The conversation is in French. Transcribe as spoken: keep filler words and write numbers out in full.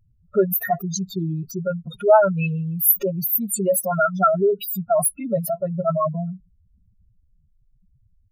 pas une stratégie qui est, qui est bonne pour toi, mais si tu investis, tu laisses ton argent là, puis tu y penses plus, ben ça peut être vraiment bon.